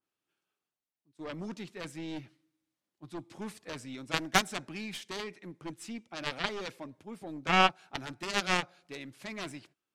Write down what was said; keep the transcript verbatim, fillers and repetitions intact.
Und so ermutigt er sie und so prüft er sie. Und sein ganzer Brief stellt im Prinzip eine Reihe von Prüfungen dar, anhand derer der Empfänger sich